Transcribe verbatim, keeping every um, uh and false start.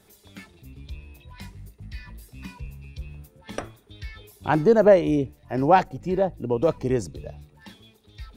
عندنا بقى ايه انواع كتيره لموضوع الكريسبي ده.